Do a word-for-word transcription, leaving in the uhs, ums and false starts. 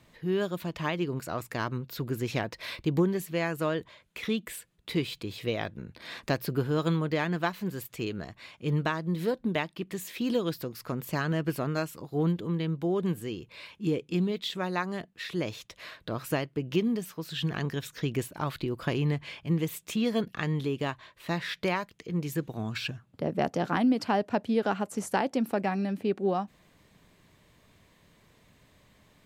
höhere Verteidigungsausgaben zugesichert. Die Bundeswehr soll kriegstüchtig werden. Dazu gehören moderne Waffensysteme. In Baden-Württemberg gibt es viele Rüstungskonzerne, besonders rund um den Bodensee. Ihr Image war lange schlecht. Doch seit Beginn des russischen Angriffskrieges auf die Ukraine investieren Anleger verstärkt in diese Branche. Der Wert der Rheinmetall-Papiere hat sich seit dem vergangenen Februar